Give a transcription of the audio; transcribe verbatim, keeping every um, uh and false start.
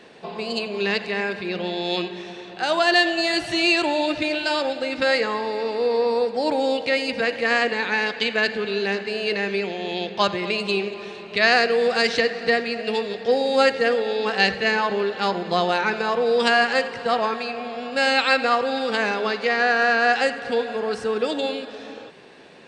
بهم لكافرون أولم يسيروا في الأرض فينظروا كيف كان عاقبة الذين من قبلهم كانوا أشد منهم قوة وأثاروا الأرض وعمروها أكثر مما عمروها وجاءتهم رسلهم